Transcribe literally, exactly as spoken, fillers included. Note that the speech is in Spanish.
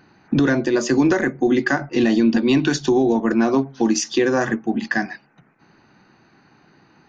Durante la Segunda República el ayuntamiento estuvo gobernado por Izquierda Republicana.